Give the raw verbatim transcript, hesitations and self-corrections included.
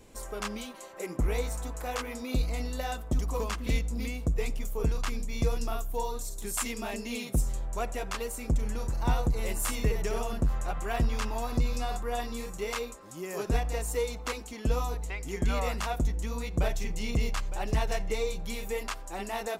for me, and grace to carry me, and love to complete me. Thank you for looking beyond my faults to see my needs. What a blessing to look out and see the dawn. A brand new morning, a brand new day. Yeah. For that I say thank you, Lord. Thank you, you didn't Lord. have to do it, but you did it. Another day given, another